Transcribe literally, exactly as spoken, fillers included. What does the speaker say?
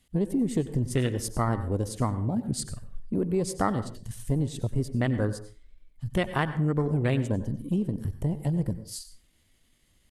But if you should consider the spider with a strong microscope, you would be astonished at the finish of his members, at their admirable arrangement, and even at their elegance.